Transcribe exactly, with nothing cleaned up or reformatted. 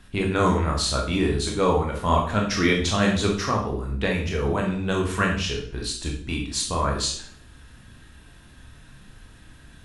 He had known us years ago in a far country in times of trouble and danger, when no friendship is to be despised.